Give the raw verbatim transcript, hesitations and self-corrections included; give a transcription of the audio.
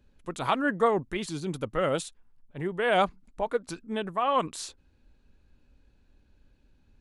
puts a hundred gold pieces into the purse, and Hubert pockets it in advance.